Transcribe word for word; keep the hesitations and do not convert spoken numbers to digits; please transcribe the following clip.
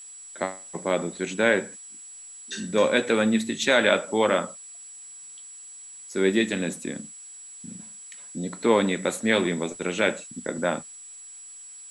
Прабхупада утверждает, до этого не встречали отпора в своей деятельности. Никто не посмел им возражать никогда.